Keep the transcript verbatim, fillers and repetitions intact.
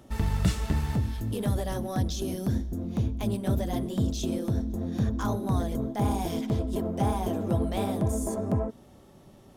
You know that I want you, and you know that I need you. I want it bad, you bad romance.